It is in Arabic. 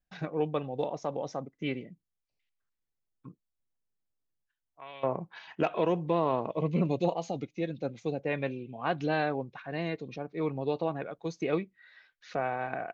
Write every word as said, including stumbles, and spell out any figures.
اوروبا الموضوع اصعب واصعب بكتير يعني. اه لا، اوروبا اوروبا الموضوع اصعب بكتير. انت المفروض هتعمل معادله وامتحانات ومش عارف ايه، والموضوع طبعا هيبقى كوستي قوي.